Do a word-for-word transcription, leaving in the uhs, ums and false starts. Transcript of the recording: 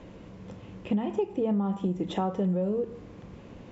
Can I take the M R T to Charlton Road?